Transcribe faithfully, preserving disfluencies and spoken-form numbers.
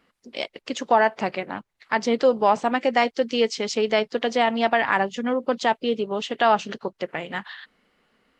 এ, কিছু করার থাকে না। আর যেহেতু বস আমাকে দায়িত্ব দিয়েছে, সেই দায়িত্বটা যে আমি আবার আরেকজনের উপর চাপিয়ে দিব সেটাও আসলে করতে পারি না।